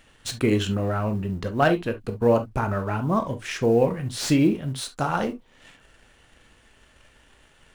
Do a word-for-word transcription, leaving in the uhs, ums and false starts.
gazing around in delight at the broad panorama of shore and sea and sky.